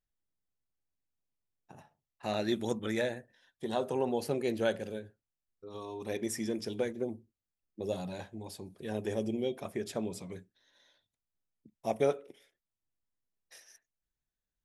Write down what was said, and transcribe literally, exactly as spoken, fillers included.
हाँ जी, बहुत बढ़िया है। फिलहाल तो हम लोग मौसम के एंजॉय कर रहे हैं। तो रेनी सीजन चल रहा है एकदम। मजा आ रहा है। मौसम यहाँ देहरादून में काफी अच्छा मौसम है। आपका?